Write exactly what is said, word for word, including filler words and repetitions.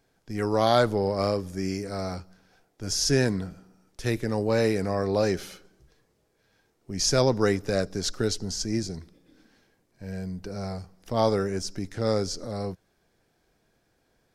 the arrival of the uh, the sin taken away in our life. We celebrate that this Christmas season. And uh, Father, it's because of